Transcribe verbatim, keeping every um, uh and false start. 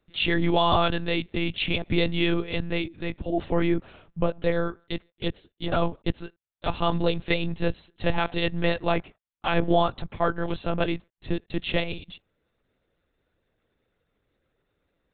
cheer you on and they, they champion you and they, they pull for you, but they're it it's you know it's a, a humbling thing to to have to admit, like, I want to partner with somebody to, to change.